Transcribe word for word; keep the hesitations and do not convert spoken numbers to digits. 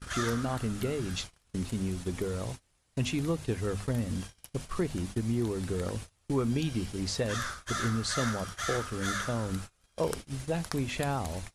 You are not engaged," continued the girl, and she looked at her friend, a pretty, demure girl, who immediately said, but in a somewhat faltering tone, "Oh, that we shall."